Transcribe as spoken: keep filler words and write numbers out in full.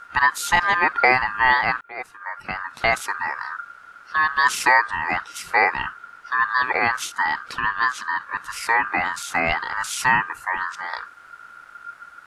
but it's suddenly repaired and very unearthly and kind of fascinating. He would miss surgery with his father. He would never understand to revisit it with the sword by his side and a sword before his name.